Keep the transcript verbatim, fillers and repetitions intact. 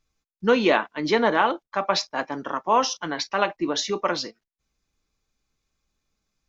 No hi ha, en general, cap estat en repòs en estar l'activació present.